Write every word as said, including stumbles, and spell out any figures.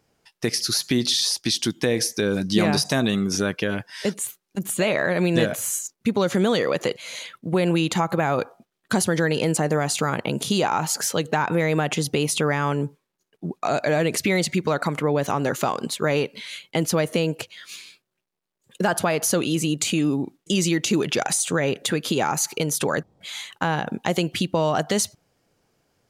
text to speech, speech to text, uh, the yeah. understandings, like uh, it's it's there. I mean, yeah. it's people are familiar with it. When we talk about customer journey inside the restaurant and kiosks, like that very much is based around uh, an experience that people are comfortable with on their phones, right? And so I think that's why it's so easy to easier to adjust, right, to a kiosk in store. Um, I think people at this